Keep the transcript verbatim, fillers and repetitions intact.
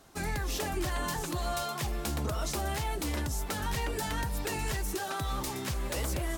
Бывшее зло, прошлое не вспоминать перед сном. Ведь я